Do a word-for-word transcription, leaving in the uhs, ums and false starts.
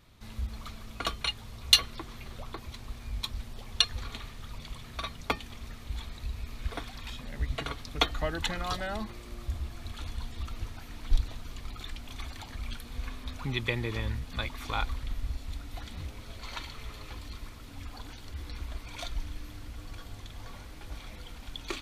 So we can put the cotter pin on now. You need to bend it in, like flat.